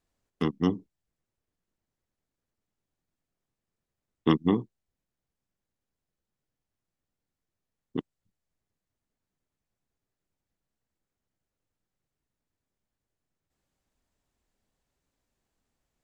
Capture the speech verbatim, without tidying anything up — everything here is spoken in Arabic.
مهم. مهم.